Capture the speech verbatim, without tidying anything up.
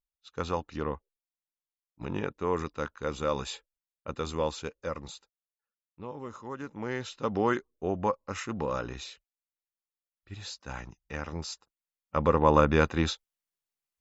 — сказал Пьеро. — Мне тоже так казалось, — отозвался Эрнст. — Но, выходит, мы с тобой оба ошибались. — Перестань, Эрнст, — оборвала Беатрис.